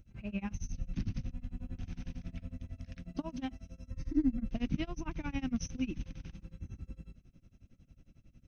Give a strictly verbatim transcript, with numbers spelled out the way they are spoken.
Pass. Told ya. It feels like I am asleep.